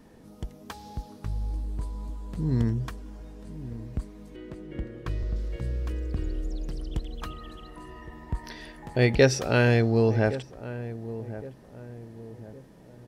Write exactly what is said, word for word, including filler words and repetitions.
Hmm. I guess I will have to. I will have.